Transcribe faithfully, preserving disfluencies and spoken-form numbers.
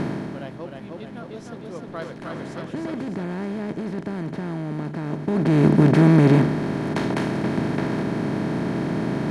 But I hope but I hope did not listen to a private conversation.